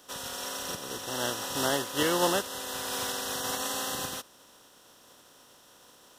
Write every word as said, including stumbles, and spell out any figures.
We can have a nice view on it.